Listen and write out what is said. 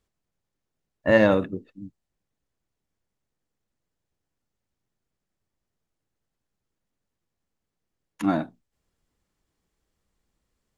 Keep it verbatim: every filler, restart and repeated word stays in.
É, o do- é.